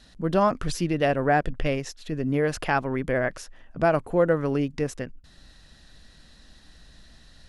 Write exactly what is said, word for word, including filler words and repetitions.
Mordaunt proceeded at a rapid pace to the nearest cavalry barracks, about a quarter of a league distant.